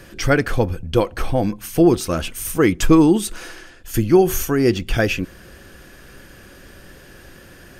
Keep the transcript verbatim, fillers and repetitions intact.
tradercobb.com forward slash free tools for your free education.